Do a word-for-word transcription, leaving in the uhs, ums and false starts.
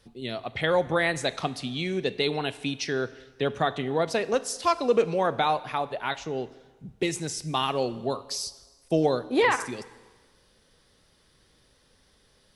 you know, apparel brands that come to you that they want to feature their product on your website. Let's talk a little bit more about how the actual business model works for yeah. Steals.